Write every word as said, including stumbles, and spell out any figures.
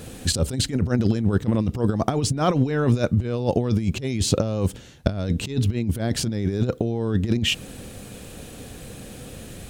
Stuff. Thanks again to Brenda Lindware coming on the program. I was not aware of that bill or the case of uh, kids being vaccinated or getting sh-